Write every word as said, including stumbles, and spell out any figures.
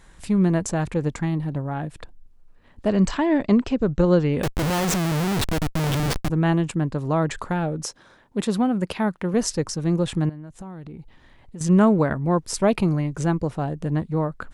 a few minutes after the train had arrived. That entire incapability of devising administrative measures for the management of large crowds, which is one of the characteristics of Englishmen in authority, is nowhere more strikingly exemplified than at York.